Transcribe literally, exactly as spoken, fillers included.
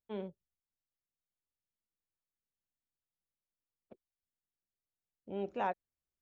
Mm, mm, claro.